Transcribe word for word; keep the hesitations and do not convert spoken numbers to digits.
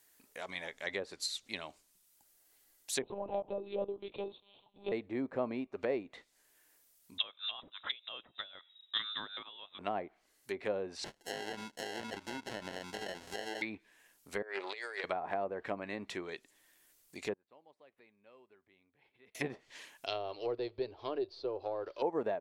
I mean, I, I guess it's, you know, six of one, half dozen the other, because they do come eat the bait night, because when, when they do come in, they're very, very leery about how they're coming into it, because it's almost like they know they're being baited, um, or they've been hunted so hard over that